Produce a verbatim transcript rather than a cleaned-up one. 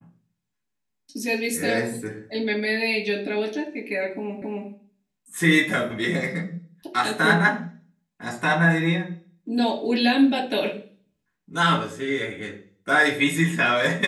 ¿Tú sí has visto Ese. el meme de John Travolta que queda como, como, Sí, también. así? Astana. Astana diría. No, Ulan Bator. No, pues sí, es que está difícil saber.